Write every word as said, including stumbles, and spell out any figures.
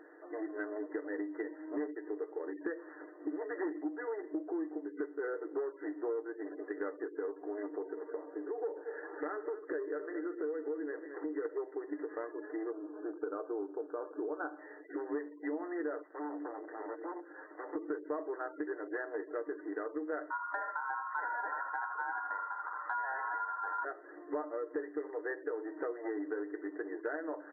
Sjedinjene Američke Amerike neće to da koriste. I ne bi ga izgubili ukoliko biste se došli do određenih integracija s Evropskom unijom, posebno članstvo. I drugo, Francuska, ja meni zašto je ove godine knjiga geopolitika Francuske, imam se radilo u tom pravcu, ona subvencionira Francuska kamatom, tako se slabo nasljedena zemlja iz strateških razloga, teritorijalno veća od Italije i Velike Britanije zajedno.